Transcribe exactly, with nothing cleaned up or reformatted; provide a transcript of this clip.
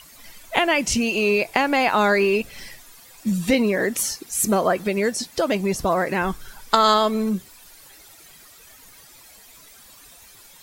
N I T E M A R E, vineyards. Smell like vineyards. Don't make me spell right now. Um,